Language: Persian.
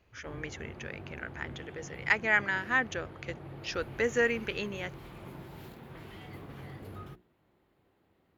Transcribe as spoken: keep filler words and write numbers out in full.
شما میتونید جای کنار پنجره بذارید. اگرم نه هر جا که شد بذارین، به این نیت